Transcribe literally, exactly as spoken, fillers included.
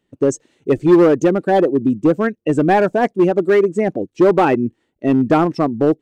this. If he were a Democrat, it would be different. As a matter of fact, we have a great example. Joe Biden and Donald Trump both